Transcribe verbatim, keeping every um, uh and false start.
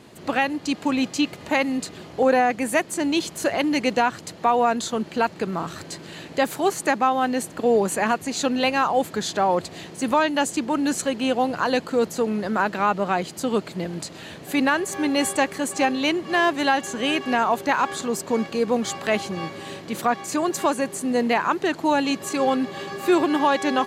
Brennt, die Politik pennt oder Gesetze nicht zu Ende gedacht, Bauern schon platt gemacht. Der Frust der Bauern ist groß, er hat sich schon länger aufgestaut. Sie wollen, dass die Bundesregierung alle Kürzungen im Agrarbereich zurücknimmt. Finanzminister Christian Lindner will als Redner auf der Abschlusskundgebung sprechen. Die Fraktionsvorsitzenden der Ampelkoalition führen heute noch